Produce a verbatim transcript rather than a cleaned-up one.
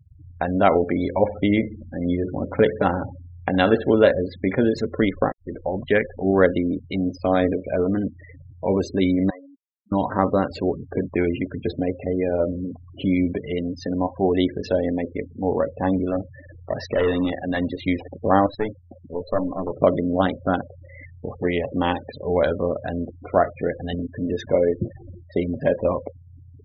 and that will be off for you, and you just want to click that. And now this will let us, because it's a pre-fractured object already inside of Element, obviously you may not have that, so what you could do is you could just make a um, cube in Cinema four D for say, and make it more rectangular by scaling it, and then just use Flowsy or some other plugin like that, or three D S Max or whatever, and fracture it, and then you can just go scene setup,